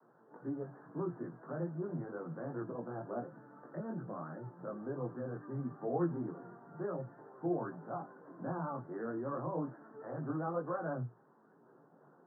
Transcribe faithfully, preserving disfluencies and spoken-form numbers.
the exclusive credit union of Vanderbilt Athletics, and by the Middle Tennessee Ford dealers, built Ford Tough. Now, here are your hosts, Andrew Allegretta